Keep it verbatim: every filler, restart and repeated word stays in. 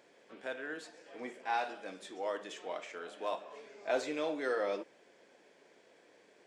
competitors, and we've added them to our dishwasher as well. As you know, we are a